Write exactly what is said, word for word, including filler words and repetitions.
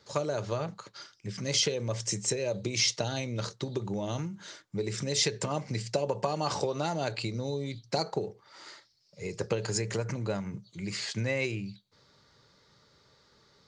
כוחל לאבק, לפני שמפציצי הבי שתיים נחתו בגואם, ולפני שטראמפ נפטר בפעם האחרונה מהכינוי טאקו. את הפרק הזה הקלטנו גם לפני